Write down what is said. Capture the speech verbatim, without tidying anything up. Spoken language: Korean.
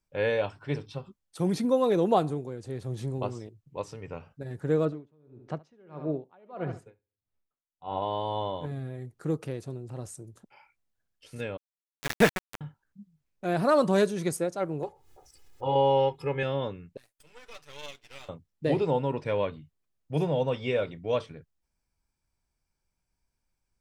에, 아, 그게 좋죠. 정신 건강에 너무 안 좋은 거예요. 제 정신 맞, 건강에. 맞습니다. 네, 그래가지고 저는 자취를 하고 알바를 했어요. 아, 네, 그렇게 저는 살았습니다. 좋네요. 네, 하나만 더 해주시겠어요? 짧은 거? 어, 그러면 동물과 대화하기랑 네. 모든 언어로 대화하기. 모든 언어 이해하기. 뭐 하실래요?